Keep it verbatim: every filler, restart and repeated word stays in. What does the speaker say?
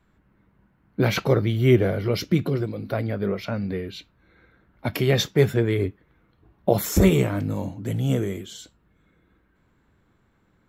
las cordilleras, los picos de montaña de los Andes, aquella especie de océano de nieves